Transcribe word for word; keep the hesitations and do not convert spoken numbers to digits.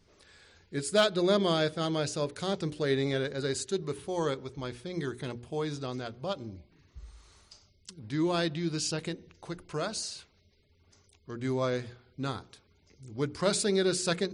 It's that dilemma I found myself contemplating as I stood before it with my finger kind of poised on that button. Do I do the second quick press, or do I not? Would pressing it a second